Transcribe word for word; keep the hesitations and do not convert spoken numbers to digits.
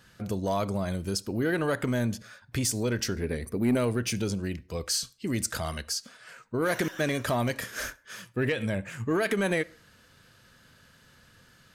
the log line of this, but we are going to recommend a piece of literature today. But we know Richard doesn't read books. He reads comics. We're recommending a comic. We're getting there. We're recommending